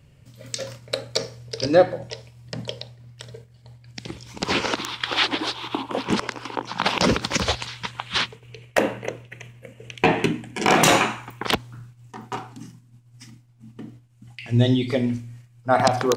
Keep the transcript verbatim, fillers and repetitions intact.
the nipple. And then you can not have to